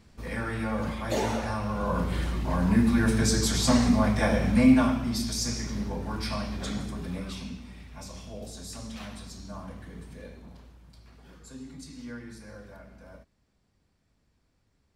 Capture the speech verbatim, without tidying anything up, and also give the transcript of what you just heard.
area or hydropower or, or nuclear physics or something like that. It may not be specifically what we're trying to do for the nation as a whole, so sometimes it's not a good fit. So you can see the areas there that